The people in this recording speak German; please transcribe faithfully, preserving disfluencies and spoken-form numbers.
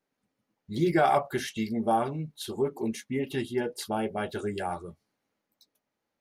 Liga abgestiegen waren, zurück und spielte hier zwei weitere Jahre.